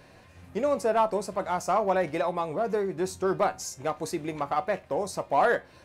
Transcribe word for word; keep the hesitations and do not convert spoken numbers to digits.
Hinuon sa dato sa Pag-asa walay gilaumang weather disturbance nga posibleng makaapekto sa P A R.